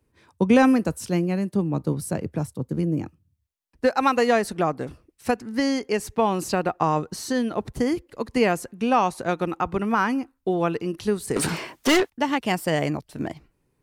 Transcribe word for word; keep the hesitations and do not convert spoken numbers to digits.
Och glöm inte att slänga din tomma dosa i plaståtervinningen. Du, Amanda, jag är så glad du. För att vi är sponsrade av Synoptik och deras glasögonabonnemang All Inclusive. Du, det här kan jag säga är något för mig.